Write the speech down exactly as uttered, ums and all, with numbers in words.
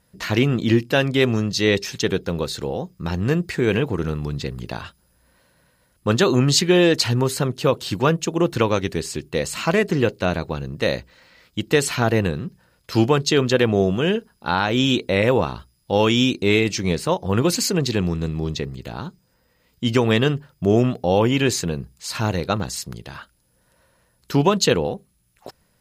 달인 일 단계 문제에 출제됐던 것으로 맞는 표현을 고르는 문제입니다. 먼저 음식을 잘못 삼켜 기관 쪽으로 들어가게 됐을 때 살에 들렸다라고 하는데 이때 살에는 두 번째 음절의 모음을 아이, 에와 어이, 에 중에서 어느 것을 쓰는지를 묻는 문제입니다. 이 경우에는 모음 어이를 쓰는 사례가 맞습니다. 두 번째로